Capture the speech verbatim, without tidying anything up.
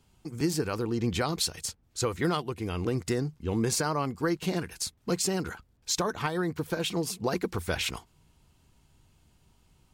Visit other leading job sites. So if you're not looking on LinkedIn, you'll miss out on great candidates like Sandra. Start hiring professionals like a professional.